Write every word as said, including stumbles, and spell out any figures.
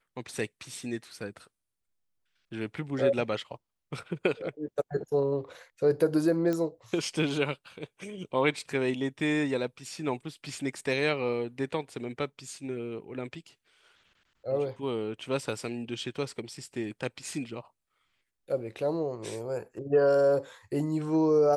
En plus, avec piscine et tout, ça va être. Je vais plus bouger de là-bas, je crois. Ça va être ton- ça va être ta deuxième maison. Je te jure. En vrai, tu te réveilles l'été, il y a la piscine, en plus, piscine extérieure, euh, détente, c'est même pas piscine euh, olympique. Ah Du ouais. coup, euh, tu vois, c'est à cinq minutes de chez toi, c'est comme si c'était ta piscine, genre. Ah mais clairement, mais ouais. Et, euh, et niveau euh,